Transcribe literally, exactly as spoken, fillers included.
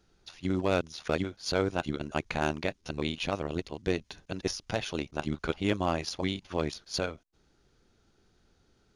Few words for you so that you and I can get to know each other a little bit, and especially that you could hear my sweet voice. So